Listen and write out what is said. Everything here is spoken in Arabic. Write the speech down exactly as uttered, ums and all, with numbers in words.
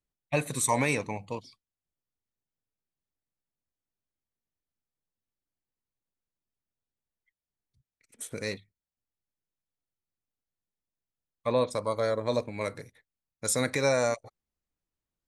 ألف وتسعمية وتمنتاشر. ايه. خلاص هبقى اغيرها لك المره الجايه. بس انا كده